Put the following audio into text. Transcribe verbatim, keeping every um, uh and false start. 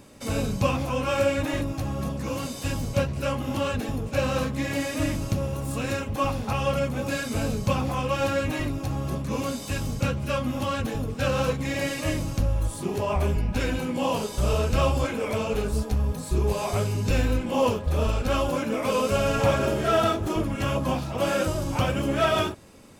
البحريني كون تثبت لما تلاقيني صير بحار بدم البحريني كون تثبت لما تلاقيني سوا عند الموت انا والعرس سوا عند الموت انا والعرس على وياكم يا بحرين على وياكم